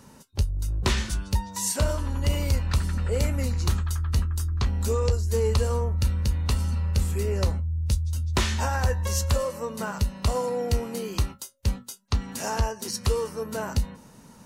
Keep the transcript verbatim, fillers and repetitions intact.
Some need images, cause they don't feel. I discover my own need. I discover my